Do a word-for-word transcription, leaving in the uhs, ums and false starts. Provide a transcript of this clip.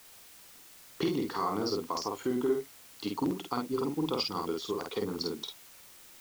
Pelikane sind Wasservögel, die gut an ihrem Unterschnabel zu erkennen sind.